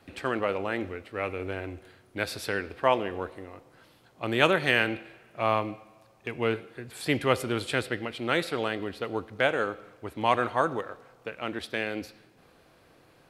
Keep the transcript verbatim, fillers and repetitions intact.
determined by the language rather than necessary to the problem you're working on. On the other hand, um, it, was, it seemed to us that there was a chance to make much nicer language that worked better with modern hardware that understands